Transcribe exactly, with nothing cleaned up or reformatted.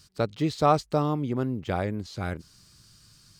ژٔتجی ساس تام یِمن جاین سارنٕے۔